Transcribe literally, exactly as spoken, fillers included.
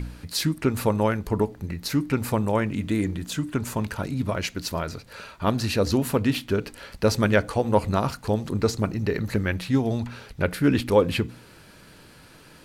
Die Zyklen von neuen Produkten, die Zyklen von neuen Ideen, die Zyklen von K I beispielsweise, haben sich ja so verdichtet, dass man ja kaum noch nachkommt und dass man in der Implementierung natürlich deutliche